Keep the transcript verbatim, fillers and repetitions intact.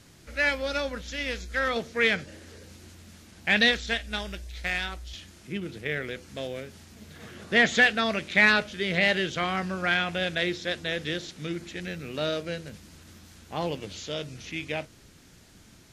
Dad went over to see his girlfriend, and they're sitting on the couch. He was a hair-lipped boy. They're sitting on the couch, and he had his arm around her, and they sitting there just smooching and loving, and all of a sudden she got